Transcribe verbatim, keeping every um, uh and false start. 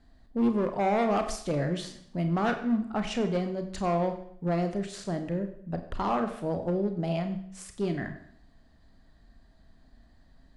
We were all upstairs when Martin ushered in the tall, rather slender, but powerful old man, Skinner.